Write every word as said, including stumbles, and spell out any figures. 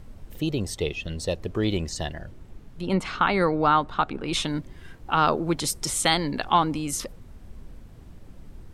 feeding stations at the breeding center. The entire wild population uh, would just descend on these